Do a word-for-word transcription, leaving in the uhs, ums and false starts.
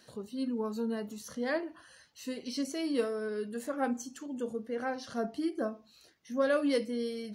ville ou en zone industrielle. J'essaye euh, de faire un petit tour de repérage rapide. Je vois là où il y a des,